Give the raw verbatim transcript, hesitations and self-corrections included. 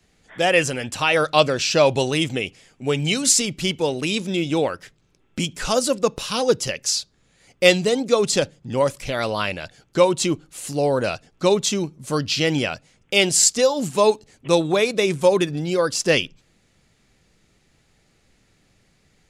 That is an entire other show, believe me. When you see people leave New York because of the politics and then go to North Carolina, go to Florida, go to Virginia, and still vote the way they voted in New York State,